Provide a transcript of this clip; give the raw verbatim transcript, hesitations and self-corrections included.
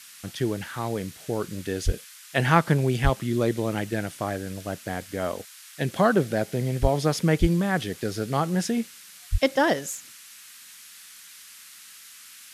to, and how important is it? And how can we help you label and identify it and let that go? And part of that thing involves us making magic, does it not, Missy? It does.